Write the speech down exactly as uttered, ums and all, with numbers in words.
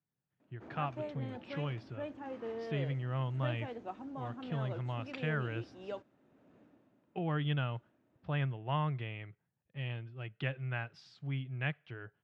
You're caught between the choice of saving your own life or killing Hamas terrorists, or, you know, playing the long game and like getting that sweet nectar